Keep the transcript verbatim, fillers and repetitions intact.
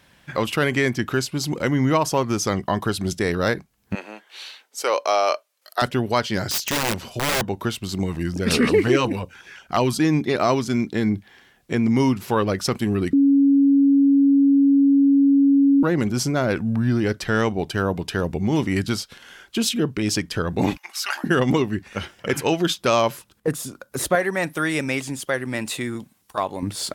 I was trying to get into Christmas. I mean, we all saw this on, on Christmas Day, right? Mm-hmm. So uh, after watching a string of horrible Christmas movies that are available, I was in I was in, in in the mood for like something really. Raymond, this is not really a terrible, terrible, terrible movie. It's just, just your basic terrible superhero movie. It's overstuffed. It's Spider-Man three, Amazing Spider-Man two problems.